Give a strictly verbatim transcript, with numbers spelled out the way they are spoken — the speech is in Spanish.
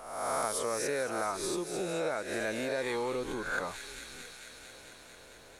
Pasó a ser la subunidad de la lira de oro turca.